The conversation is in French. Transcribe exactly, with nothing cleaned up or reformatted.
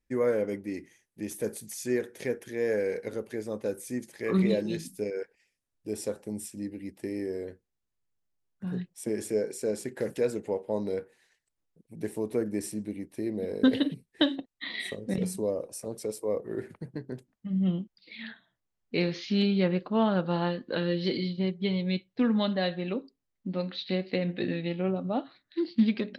ouais, avec des, des statues de cire très, très euh, représentatives, très Oui, réalistes euh, de certaines célébrités. euh. ouais. C'est, c'est, c'est assez cocasse de pouvoir prendre euh, des photos avec des célébrités, mais sans que ça Oui. soit, sans que ça soit eux. Mhm. Et aussi, il y avait quoi là-bas? Euh, j'ai j'ai bien aimé tout le monde à vélo. Donc, j'ai fait un peu de vélo là-bas, vu que tout